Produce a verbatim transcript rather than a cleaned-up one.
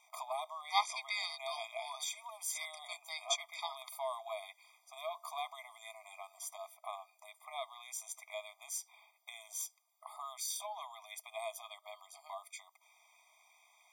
collaborate. Yes, he did. No, no, she lives here and they live far away, so they all collaborate over the internet on this stuff. Um, they put out releases together. This is her solo release, but it has other members of Marv Troop.